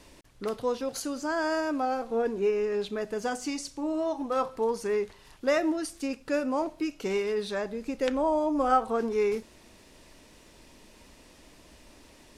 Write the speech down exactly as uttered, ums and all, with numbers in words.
L'autre jour, sous un marronnier, je m'étais assise pour me reposer. Les moustiques m'ont piqué, j'ai dû quitter mon marronnier.